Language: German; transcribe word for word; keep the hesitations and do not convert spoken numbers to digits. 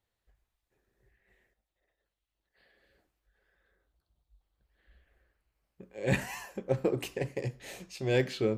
Okay, ich merke schon.